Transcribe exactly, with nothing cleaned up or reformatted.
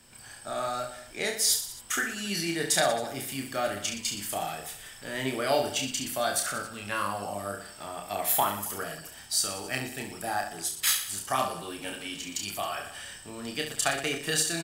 Uh, it's pretty easy to tell if you've got a G T five. Anyway, all the G T fives currently now are, uh, are fine thread, so anything with that is, is probably going to be G T five. And when you get the Type A piston,